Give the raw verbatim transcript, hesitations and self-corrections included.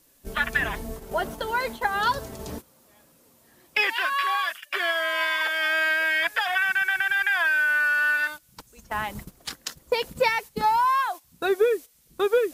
What's the word, Charles? It's a casket! We tied. Tic-tac-toe! Baby! Baby!